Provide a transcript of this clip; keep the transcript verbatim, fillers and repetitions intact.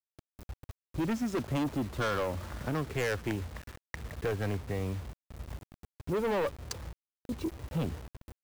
See, this is a painted turtle. I don't care if he does anything. Move him over. Hey,